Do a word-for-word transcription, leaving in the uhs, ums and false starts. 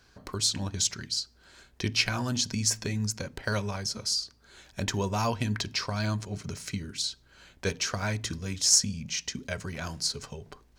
personal histories, to challenge these things that paralyze us, and to allow him to triumph over the fears that try to lay siege to every ounce of hope.